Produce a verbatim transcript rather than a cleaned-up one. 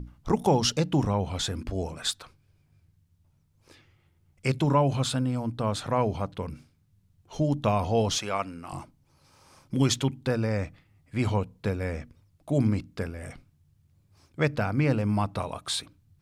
Rukous Etu Rauhasen puolesta. Etu Rauhaseni on taas rauhaton, huutaa Hoosiannaa, muistuttelee, vihottelee, kummittelee, vetää mielen matalaksi,